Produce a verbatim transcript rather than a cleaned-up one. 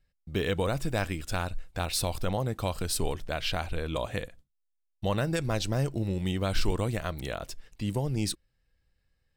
به عبارت دقیق‌تر در ساختمان کاخ صلح در شهر لاهه. مانند مجمع عمومی و شورای امنیت، دیوان نیز